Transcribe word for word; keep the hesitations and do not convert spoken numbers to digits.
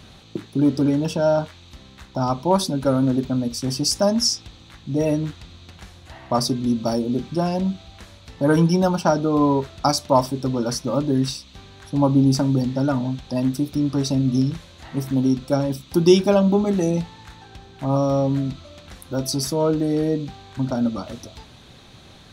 Tuloy-tuloy na siya. Tapos, nagkaroon ulit ng next resistance. Then, possibly buy ulit dyan. Pero hindi na masyado as profitable as the others. So, mabilis ang benta lang. Oh. ten to fifteen percent gain if malate ka. If today ka lang bumili, um, that's a solid, magkano ba ito?